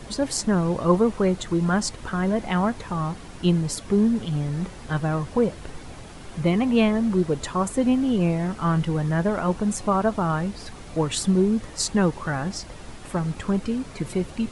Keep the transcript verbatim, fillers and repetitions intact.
of snow over which we must pilot our top in the spoon end of our whip. Then again we would toss it in the air onto another open spot of ice or smooth snow crust from twenty to fifty